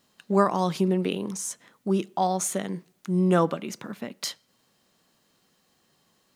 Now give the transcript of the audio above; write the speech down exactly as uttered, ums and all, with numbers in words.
We're all human beings. We all sin. Nobody's perfect.